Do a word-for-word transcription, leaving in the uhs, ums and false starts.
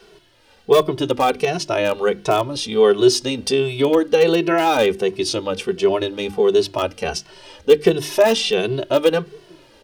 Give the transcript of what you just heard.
Welcome to the podcast. I am Rick Thomas. You are listening to Your Daily Drive. Thank you so much for joining me for this podcast. The confession of an